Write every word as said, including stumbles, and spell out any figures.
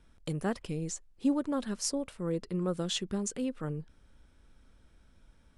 In that case, he would not have sought for it in Mother Chupin's apron.